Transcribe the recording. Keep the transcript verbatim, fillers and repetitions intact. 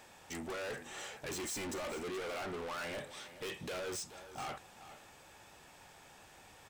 you wear it, as you've seen throughout the video that I've been wearing it, it does uh,